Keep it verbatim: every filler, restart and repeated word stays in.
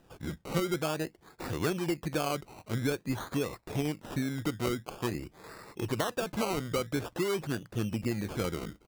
You prayed about it, surrendered it to God, and yet you still can't seem to break free. It's about that time that discouragement can begin to set in.